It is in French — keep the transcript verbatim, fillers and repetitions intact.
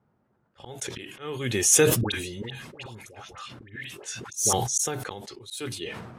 trente et un rue des Sept de Vignes, Pintard, huit cent cinquante aux Saulières